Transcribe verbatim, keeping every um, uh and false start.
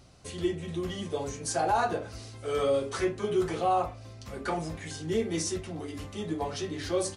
Filet d'huile d'olive dans une salade, euh, très peu de gras quand vous cuisinez, mais c'est tout. Évitez de manger des choses